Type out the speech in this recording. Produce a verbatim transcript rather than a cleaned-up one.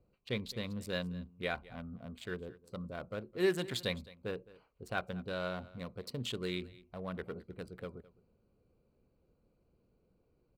change things, and yeah, I'm I'm sure that some of that, but it is interesting that this happened. Uh, you know, potentially, I wonder if it was because of COVID.